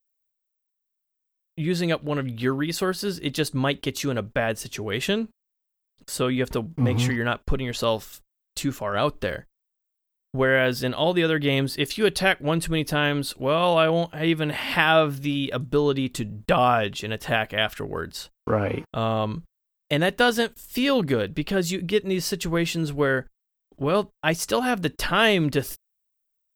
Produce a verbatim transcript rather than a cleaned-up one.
using up one of your resources, it just might get you in a bad situation. So you have to make mm-hmm. sure you're not putting yourself too far out there. Whereas in all the other games, if you attack one too many times, well, I won't even have the ability to dodge an attack afterwards. Right. Um, and that doesn't feel good because you get in these situations where, well, I still have the time to th-